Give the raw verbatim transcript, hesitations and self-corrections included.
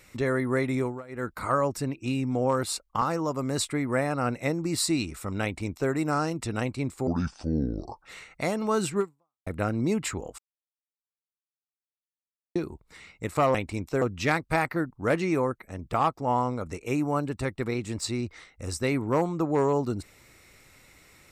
Dairy radio writer Carlton E. Morse, I Love a Mystery ran on N B C from nineteen thirty-nine to nineteen forty-four and was revived on Mutual. It followed nineteen thirty Jack Packard, Reggie York, and Doc Long of the A one Detective Agency as they roamed the world and